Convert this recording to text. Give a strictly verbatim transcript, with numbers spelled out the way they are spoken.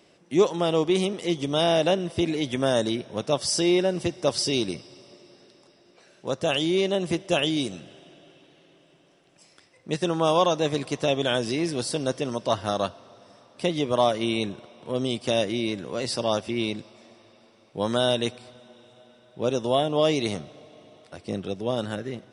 يؤمن بهم إجمالا في الإجمال وتفصيلا في التفصيل وتعيينا في التعيين، مثل ما ورد في الكتاب العزيز والسنة المطهرة كجبرائيل وميكائيل وإسرافيل ومالك ورضوان وغيرهم. لكن رضوان هذه